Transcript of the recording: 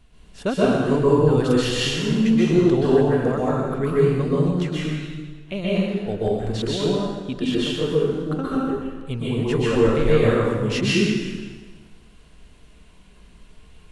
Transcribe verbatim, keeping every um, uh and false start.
Suddenly, there was a strange door marked Great Lonely Tree, and above the door he discovered a cupboard in which were a pair of shoes.